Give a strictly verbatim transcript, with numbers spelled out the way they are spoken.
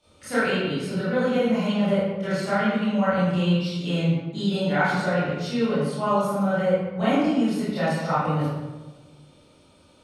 six or eight weeks. So they're really getting the hang of it. They're starting to be more engaged in eating. They're actually starting to chew and swallow some of it. When do you suggest dropping the